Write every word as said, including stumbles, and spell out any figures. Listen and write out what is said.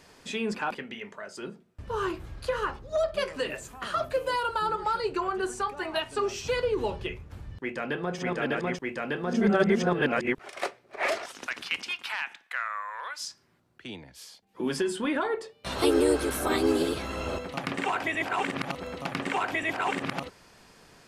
Machines can be impressive. My God, look at this! How could that amount of money go into something that's so shitty looking? Redundant much, redundant much, redundant much, redundant much. The kitty cat goes... penis. Who is his sweetheart? I knew you'd find me. Fuck is it? No! Fuck is it? No!